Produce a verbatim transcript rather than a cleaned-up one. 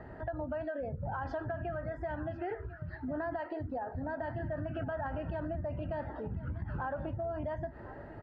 Mobile और आशंका की वजह से हमने फिर गुना दाखिल किया। गुना दाखिल करने के बाद आगे की हमने तहकीकात की। आरोपी को हिरासत